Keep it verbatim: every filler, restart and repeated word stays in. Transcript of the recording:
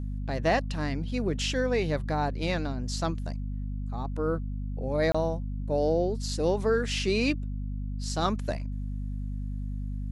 By that time, he would surely have got in on something. Copper, oil, gold, silver, sheep, something.